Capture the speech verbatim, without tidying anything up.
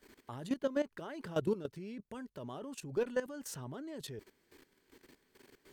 આજે તમે કાંઈ ખાધું નથી પણ તમારું સુગર લેવલ સામાન્ય છે!